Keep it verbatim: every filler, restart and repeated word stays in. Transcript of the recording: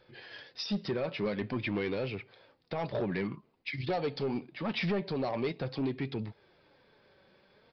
Si t'es là, tu vois, à l'époque du Moyen-Âge, t'as un problème, tu viens avec ton. Tu vois, tu viens avec ton armée, t'as ton épée, ton bouclier.